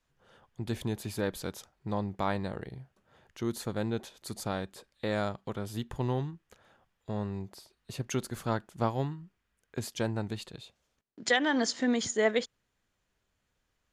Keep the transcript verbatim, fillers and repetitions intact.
und definiert sich selbst als non-binary. Jules verwendet zurzeit er- oder sie-Pronomen und ich habe Jules gefragt, warum ist Gendern wichtig? Gendern ist für mich sehr wichtig.